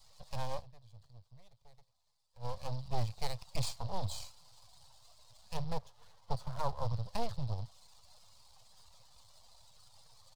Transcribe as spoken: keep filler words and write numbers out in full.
Uh, dit is een gereformeerde kerk. Uh, en deze kerk is van ons. En met dat verhaal over het eigendom